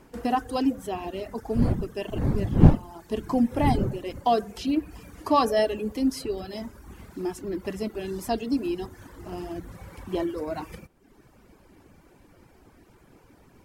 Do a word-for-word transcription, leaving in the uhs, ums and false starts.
per attualizzare o comunque per, per, per comprendere oggi cosa era l'intenzione, per esempio nel messaggio divino, eh, di allora.